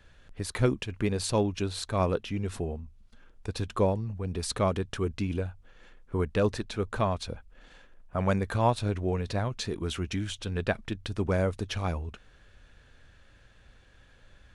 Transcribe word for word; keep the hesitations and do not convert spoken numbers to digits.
His coat had been a soldier's scarlet uniform that had gone when discarded to a dealer, who had dealt it to a carter, and when the carter had worn it out, it was reduced and adapted to the wear of the child.